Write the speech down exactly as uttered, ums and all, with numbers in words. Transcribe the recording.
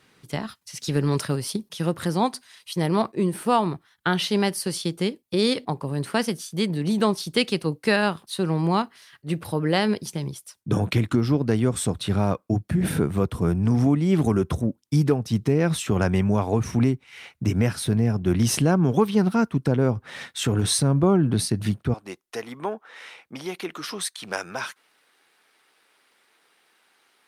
C'est ce qu'ils veulent montrer aussi, qui représente finalement une forme, un schéma de société et encore une fois, cette idée de l'identité qui est au cœur, selon moi, du problème islamiste. Dans quelques jours d'ailleurs sortira au P U F votre nouveau livre, Le trou identitaire, sur la mémoire refoulée des mercenaires de l'islam. On reviendra tout à l'heure sur le symbole de cette victoire des talibans, mais il y a quelque chose qui m'a marqué